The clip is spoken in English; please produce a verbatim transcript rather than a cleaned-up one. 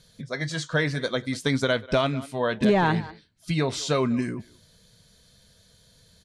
It's like, it's just crazy that like these things that I've done for a decade yeah. feel so new.